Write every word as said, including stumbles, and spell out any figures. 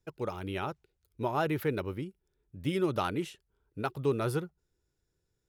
قرآنیات، معارف نبوی، دین و دانش، نقد و نظر